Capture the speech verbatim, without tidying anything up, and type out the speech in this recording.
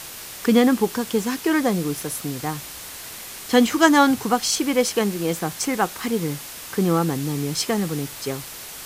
그녀는 복학해서 학교를 다니고 있었습니다. 전 휴가 나온 구 박 십 일의 시간 중에서 칠 박 팔 일을 그녀와 만나며 시간을 보냈죠.